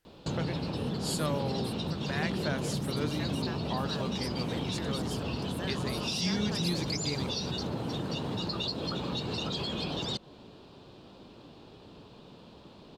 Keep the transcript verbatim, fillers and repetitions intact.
Okay. So, MagFest, for those of you who aren't located on the East Coast, is a huge music and gaming.